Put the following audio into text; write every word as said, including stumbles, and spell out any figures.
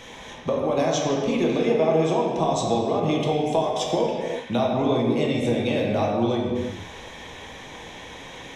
But when asked repeatedly about his own possible run, he told Fox, quote, "Not ruling anything in, not ruling